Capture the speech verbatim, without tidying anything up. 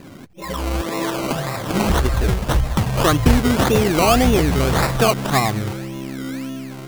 From B B C Learning English dot com.